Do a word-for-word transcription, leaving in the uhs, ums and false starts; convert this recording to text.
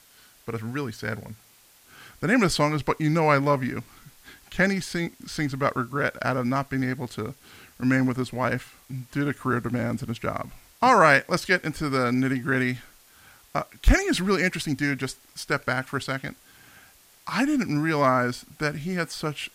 but it's a really sad one. The name of the song is But You Know I Love You. Kenny sing, sings about regret out of not being able to remain with his wife due to career demands in his job. All right, let's get into the nitty gritty. Uh, Kenny is a really interesting dude. Just step back for a second. I didn't realize that he had such